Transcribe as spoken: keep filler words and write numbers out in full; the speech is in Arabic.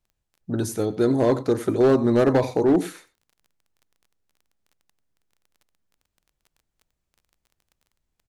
بنستخدمها أكتر في الأوض من أربع حروف.